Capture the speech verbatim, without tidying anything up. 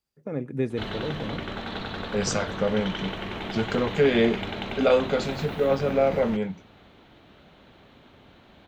en el- desde el colegio, ¿no? Exactamente. Yo creo que la educación siempre va a ser la herramienta.